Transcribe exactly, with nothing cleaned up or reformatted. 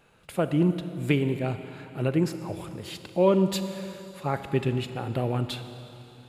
verdient weniger allerdings auch nicht. Und fragt bitte nicht mehr andauernd,